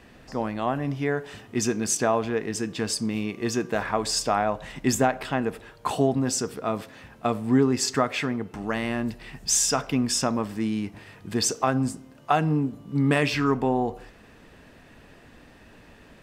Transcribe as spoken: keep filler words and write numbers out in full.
going on in here? Is it nostalgia? Is it just me? Is it the house style? Is that kind of coldness of, of, of really structuring a brand, sucking some of the, this un, unmeasurable